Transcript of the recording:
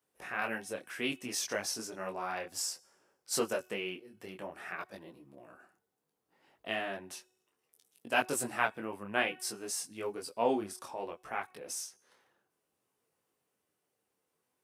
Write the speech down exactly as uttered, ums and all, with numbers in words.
patterns that create these stresses in our lives so that they they don't happen anymore. And that doesn't happen overnight, so this yoga is always called a practice.